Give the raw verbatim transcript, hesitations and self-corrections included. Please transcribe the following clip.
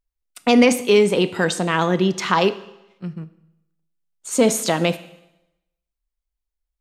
and this is a personality type mm-hmm. system. If